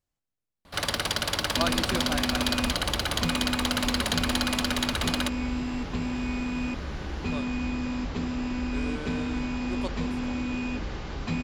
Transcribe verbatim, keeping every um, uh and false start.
あ、YouTube、はいはい。はい。えー、よかったですか？